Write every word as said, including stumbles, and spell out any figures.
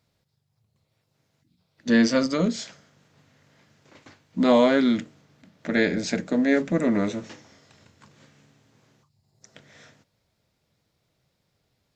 De esas dos, no, el pre- ser comido por un oso.